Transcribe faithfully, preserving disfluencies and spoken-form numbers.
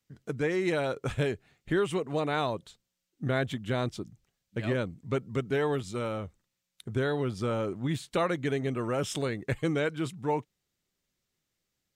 they uh, here's what won out: Magic Johnson again. Yep. But but there was uh, there was uh, we started getting into wrestling, and that just broke